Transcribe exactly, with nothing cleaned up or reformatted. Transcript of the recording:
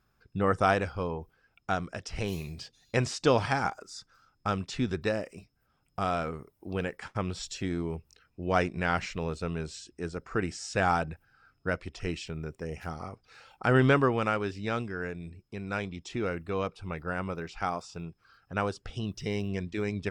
North Idaho um, attained and still has um, to the day uh, when it comes to white nationalism is is a pretty sad reputation that they have. I remember when I was younger and in ninety-two, I would go up to my grandmother's house and, and I was painting and doing different